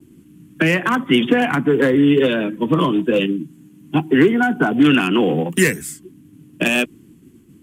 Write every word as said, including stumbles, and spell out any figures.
As if at the regional tribunal, no. Yes.